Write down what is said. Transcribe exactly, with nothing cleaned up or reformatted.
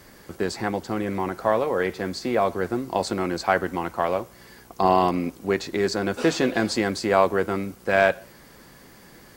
With this Hamiltonian Monte Carlo, or H M C algorithm, also known as hybrid Monte Carlo, um, which is an efficient M C M C algorithm that